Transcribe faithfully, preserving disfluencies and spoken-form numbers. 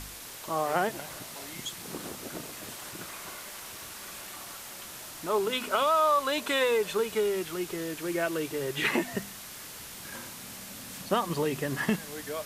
All right. No leak. Oh, leakage, leakage, leakage. We got leakage. Something's leaking. We got